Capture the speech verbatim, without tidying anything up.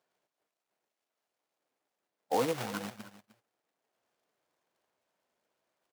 Ủa nhưng mà